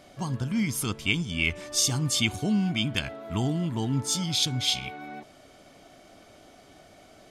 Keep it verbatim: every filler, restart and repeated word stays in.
望得绿色田野响起轰鸣的隆隆鸡声时，